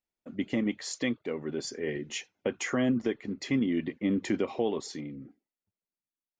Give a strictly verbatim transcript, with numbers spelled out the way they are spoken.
became extinct over this age, a trend that continued into the Holocene.